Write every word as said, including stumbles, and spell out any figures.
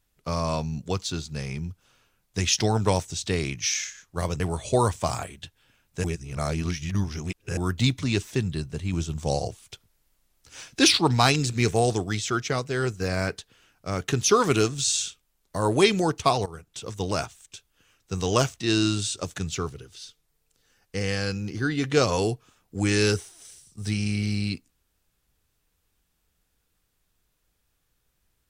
um, what's his name, they stormed off the stage. Robin, they were horrified that you know they were deeply offended that he was involved. This reminds me of all the research out there that uh, conservatives are way more tolerant of the left than the left is of conservatives. And here you go with the